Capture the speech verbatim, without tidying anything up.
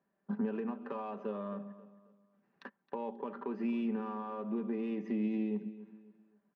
mi alleno a casa, ho qualcosina, due pesi,